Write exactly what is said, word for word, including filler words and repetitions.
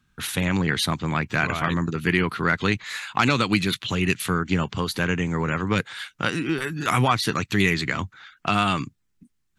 family or something like that, right. if I remember the video correctly. I know that we just played it for, you know, post editing or whatever, but uh, I watched it like three days ago. Um,